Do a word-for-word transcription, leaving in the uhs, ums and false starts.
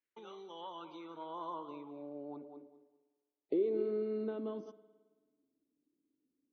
الله راغبون إنما